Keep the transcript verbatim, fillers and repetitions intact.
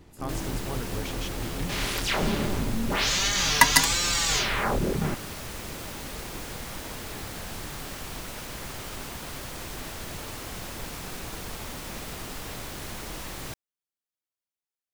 Constance wondered where she should begin.